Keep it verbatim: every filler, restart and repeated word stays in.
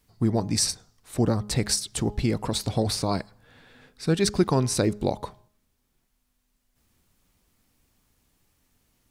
we want this footer text to appear across the whole site. So just click on Save Block.